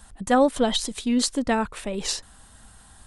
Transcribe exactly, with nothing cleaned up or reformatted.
A dull flush suffused the dark face.